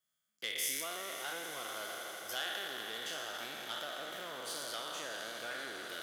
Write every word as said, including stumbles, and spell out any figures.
टॅक्सीवालो आरड मारतात. जायत्या भुरग्यांच्या हातींत आतां अठरा वर्सां जावचे आदीं गाडयो उरतात.